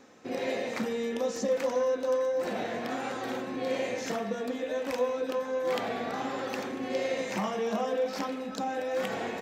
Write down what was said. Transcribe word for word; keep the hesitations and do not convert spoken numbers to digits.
प्रेम से बोलो सब मिल बोलो हर हर शंकर।